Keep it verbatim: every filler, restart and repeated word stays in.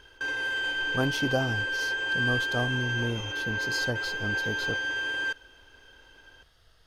When she dies, the most dominant male changes sex and takes up